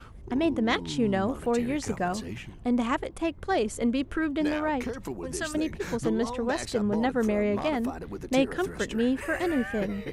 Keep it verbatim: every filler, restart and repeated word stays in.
I made the match, you know, four years ago, and to have it take place and be proved in now, the right, when so many people said Mister Weston would never marry again, may comfort me for anything.